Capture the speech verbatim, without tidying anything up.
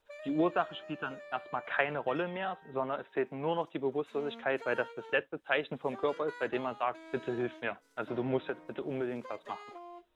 Die Ursache spielt dann erstmal keine Rolle mehr, sondern es zählt nur noch die Bewusstlosigkeit, weil das das letzte Zeichen vom Körper ist, bei dem man sagt, bitte hilf mir. Also du musst jetzt bitte unbedingt was machen.